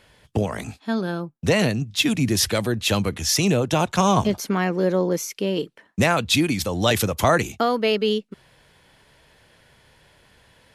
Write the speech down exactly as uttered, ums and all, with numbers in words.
Boring. Hello. Then Judy discovered Chumba Casino dot com. It's my little escape. Now Judy's the life of the party. Oh, baby.